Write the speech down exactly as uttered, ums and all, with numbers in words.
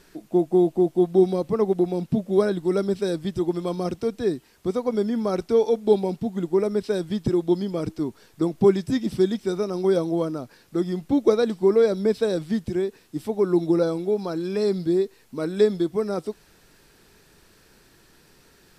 ko ko ko ko boma pona ko boma mpuku wana likola mesa ya vitre ko mema marteau te parce que memi marteau o boma mpuku likola mesa ya vitre o bomi marteau donc politique Félix aza nango yango wana donc mpuku aza likolo ya mesa ya vitre il faut ko longola yango malembe malembe pona